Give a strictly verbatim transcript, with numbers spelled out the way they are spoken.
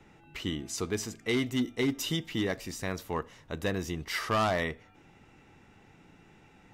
P. So this is A D, A T P actually stands for adenosine tri